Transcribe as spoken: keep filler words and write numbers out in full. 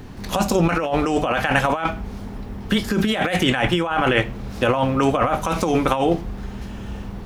คอสตูมมาลองดูก่อนแล้วกันนะครับว่าพี่คือพี่อยากได้สีไหนพี่ว่ามาเลยเดี๋ยวลองดูก่อนว่าคอสตูมเขา